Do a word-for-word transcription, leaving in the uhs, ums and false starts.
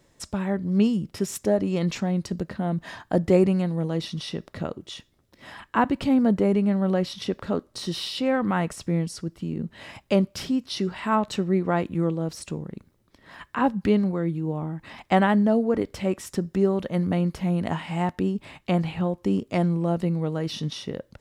inspired me to study and train to become a dating and relationship coach. I became a dating and relationship coach to share my experience with you and teach you how to rewrite your love story. I've been where you are, and I know what it takes to build and maintain a happy and healthy and loving relationship.